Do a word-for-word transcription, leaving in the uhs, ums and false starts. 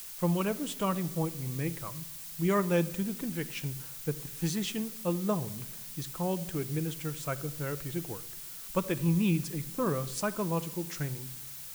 From whatever starting point we may come, we are led to the conviction that the physician alone is called to administer psychotherapeutic work, but that he needs a thorough psychological training